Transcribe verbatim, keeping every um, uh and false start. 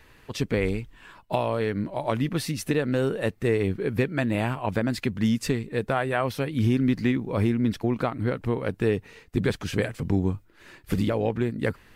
år tilbage. Og, øhm, og lige præcis det der med, at øh, hvem man er og hvad man skal blive til, øh, der er jeg jo så i hele mit liv og hele min skolegang hørt på, at øh, det bliver sgu svært for Bubber. Fordi jeg er ordblind. Jeg